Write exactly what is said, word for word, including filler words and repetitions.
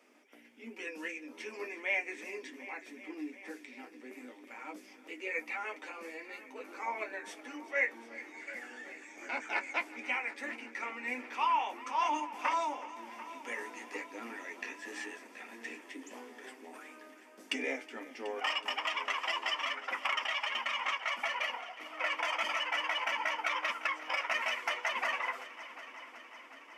You've been reading too many magazines and watching too many turkey hunt videos, Bob. They get a time coming in, they quit calling it stupid. You got a turkey coming in, call, call, call. You better get that gun right, because this isn't going to take too long this morning. Get after him, George.